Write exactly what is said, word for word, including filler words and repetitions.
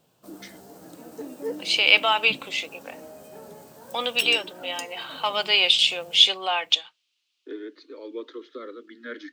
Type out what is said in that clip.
Şey, ebabil kuşu gibi. Onu biliyordum yani. Havada yaşıyormuş yıllarca. Evet, albatroslar da binlerce